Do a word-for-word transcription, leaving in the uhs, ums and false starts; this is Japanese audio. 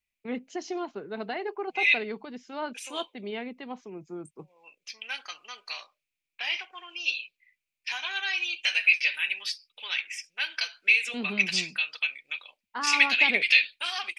めっちゃします。なんか台所立ったらね、横で座、そう、座って見上げてますもん、ずーっと。そう、そのなんか、なんか、台所に、皿洗いに行っただけじゃ何もし来ないんですよ。なんか冷蔵庫開けたうんうんうん。瞬間とかに、なんか、ああ、閉めたらいるみわかる。たいな。ああ、み